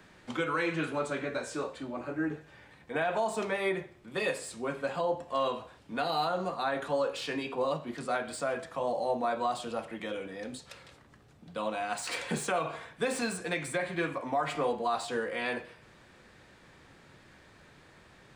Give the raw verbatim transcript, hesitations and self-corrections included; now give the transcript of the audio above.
good ranges once I get that seal up to one hundred. And I've also made this with the help of Nam. I call it Shaniqua because I've decided to call all my blasters after ghetto names. Don't ask. So this is an executive marshmallow blaster, and